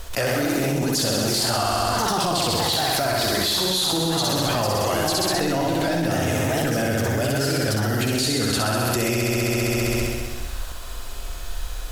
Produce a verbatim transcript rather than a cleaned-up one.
Everything would suddenly stop. Hospitals, factories, schools, and power plants, they all depend on you, no matter the weather, emergency, or time of day.